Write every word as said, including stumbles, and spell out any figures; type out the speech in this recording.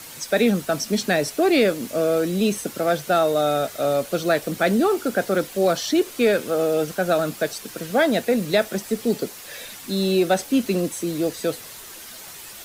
С Парижем там смешная история. Ли сопровождала пожилая компаньонка, которая по ошибке заказала им в качестве проживания отель для проституток. И воспитанницы ее все